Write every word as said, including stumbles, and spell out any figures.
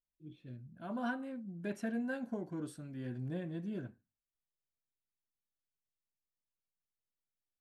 Bir şey. Ama hani beterinden ko- korusun diyelim. Ne ne diyelim?